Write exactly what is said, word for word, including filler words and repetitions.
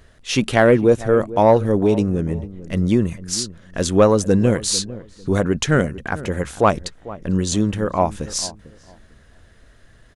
She carried with her all her waiting women and eunuchs, as well as the nurse, who had returned after her flight and resumed her office.